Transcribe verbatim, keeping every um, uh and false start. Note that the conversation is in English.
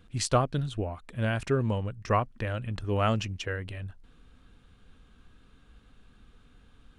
He stopped in his walk and after a moment dropped down into the lounging chair again.